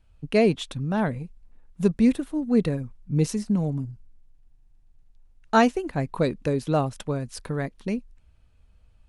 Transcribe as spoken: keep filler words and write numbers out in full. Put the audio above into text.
engaged to marry the beautiful widow, Missus Norman. I think I quote those last words correctly.